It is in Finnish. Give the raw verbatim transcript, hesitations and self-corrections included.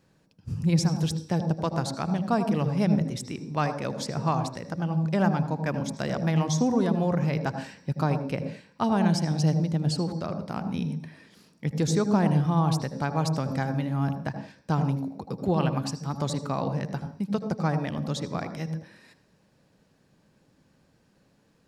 niin sanotusti täyttä potaskaa. Meillä kaikilla on hemmetisti vaikeuksia, haasteita. Meillä on elämänkokemusta ja meillä on suruja, murheita ja kaikkea. Avainasia on se, että miten me suhtaudutaan niihin. Että jos jokainen haaste tai vastoinkäyminen on, että tämä on niin kuolemaksi, että tämä on tosi kauheata, niin totta kai meillä on tosi vaikeaa.